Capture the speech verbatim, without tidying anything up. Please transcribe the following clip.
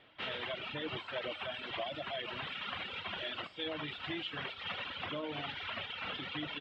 Uh, they got a table set up down here by the hydrant, and the sale of these t-shirts go to people